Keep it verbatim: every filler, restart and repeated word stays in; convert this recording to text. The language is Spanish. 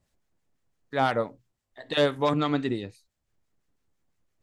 Claro. Entonces, vos no mentirías.